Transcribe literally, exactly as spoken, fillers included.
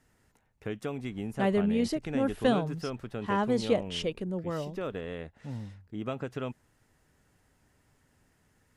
결정직 인사 Neither music nor films have as yet shaken the world. 시절에 음. 그 이방카 트럼프